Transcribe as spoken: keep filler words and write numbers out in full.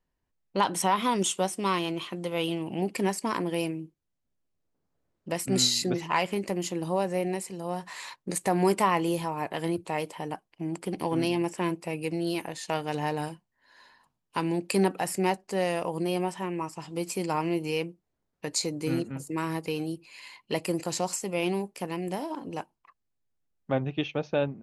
لا بصراحة انا مش بسمع يعني حد بعينه، ممكن اسمع انغام بس مش امم مش بس عارف انت، مش اللي هو زي الناس اللي هو مستموتة عليها وعلى الاغاني بتاعتها. لا ممكن اغنية مم. مثلا تعجبني اشغلها لها. أو ممكن ابقى سمعت اغنية مثلا مع صاحبتي لعمرو دياب فتشدني مم. فاسمعها تاني. لكن كشخص بعينه الكلام ده لا. ما عندكيش مثلا